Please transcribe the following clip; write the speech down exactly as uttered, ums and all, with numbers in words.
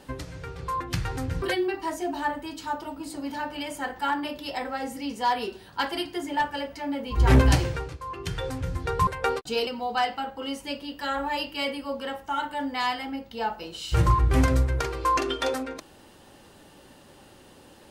Ukraine में फंसे भारतीय छात्रों की सुविधा के लिए सरकार ने की एडवाइजरी जारी, अतिरिक्त जिला कलेक्टर ने दी जानकारी। जेल मोबाइल पर पुलिस ने की कार्रवाई, कैदी को गिरफ्तार कर न्यायालय में किया पेश।